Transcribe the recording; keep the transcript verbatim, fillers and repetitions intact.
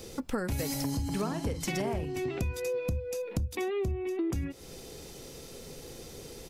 Perfect. Drive it today.